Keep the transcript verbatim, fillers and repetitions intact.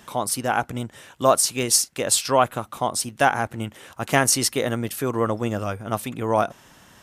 Can't see that happening. Like to get, get a striker. Can't see that happening. I can see us getting a midfielder and a winger though, and I think you're right.